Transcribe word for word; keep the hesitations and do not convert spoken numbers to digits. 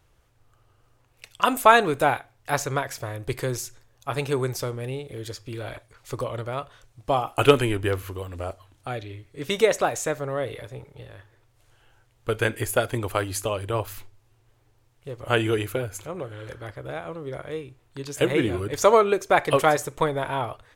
I'm fine with that as a Max fan because I think he'll win so many, it'll just be like forgotten about. But I don't think he'll be ever forgotten about. I do. If he gets like seven or eight, I think, yeah. But then it's that thing of how you started off. Yeah, but how you got your first. I'm not going to look back at that. I'm going to be like, hey, you're just a Everybody hater. Would. If someone looks back and Up tries to point that out,